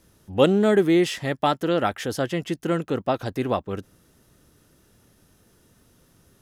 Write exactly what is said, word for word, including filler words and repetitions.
बन्नड वेश हें पात्र राक्षसाचें चित्रण करपाखातीर वापर